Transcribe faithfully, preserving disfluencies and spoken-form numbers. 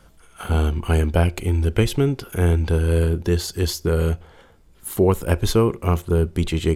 Um, I am back in the basement, and uh, this is the fourth episode of the B J J